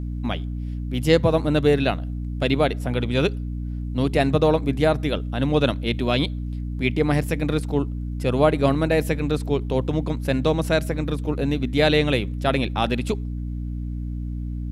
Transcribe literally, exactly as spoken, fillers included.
മായി വിജയപദം എന്ന പേരിലാണ് പരിപാടി സംഘടിപ്പിച്ചത്. നൂറ്റി അൻപതോളം വിദ്യാർത്ഥികൾ അനുമോദനം ഏറ്റുവാങ്ങി. P T M higher secondary school, Cheruvadi government higher secondary school, Thottumukkam cent Thomas higher secondary school എന്നീ വിദ്യാലയങ്ങളെയും ചടങ്ങിൽ ആദരിച്ചു.